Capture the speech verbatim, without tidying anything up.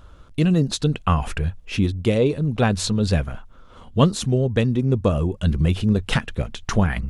In an instant after, she is gay and gladsome as ever, once more bending the bow and making the catgut twang.